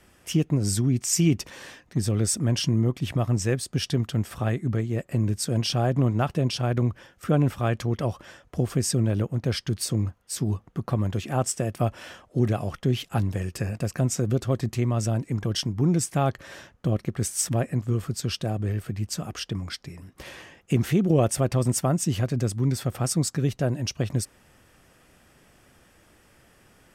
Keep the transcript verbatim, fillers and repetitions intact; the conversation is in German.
Suizid. Die soll es Menschen möglich machen, selbstbestimmt und frei über ihr Ende zu entscheiden und nach der Entscheidung für einen Freitod auch professionelle Unterstützung zu bekommen, durch Ärzte etwa oder auch durch Anwälte. Das Ganze wird heute Thema sein im Deutschen Bundestag. Dort gibt es zwei Entwürfe zur Sterbehilfe, die zur Abstimmung stehen. Im Februar zweitausendzwanzig hatte das Bundesverfassungsgericht ein entsprechendes